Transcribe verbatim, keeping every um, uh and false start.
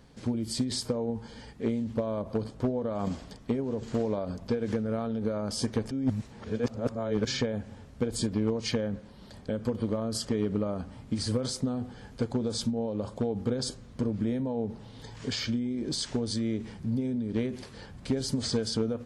policistov in pa podpora Europola ter generalnega sekretarja še predsedujoče Portugalske je bila izvrstna, tako da smo lahko brez problemov šli skozi dnevni red, kjer smo se seveda